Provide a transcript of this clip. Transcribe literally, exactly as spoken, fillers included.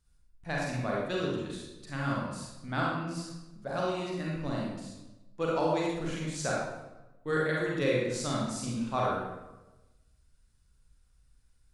passing by villages, towns, mountains, valleys, and plains, but always pushing south, where every day the sun seemed hotter.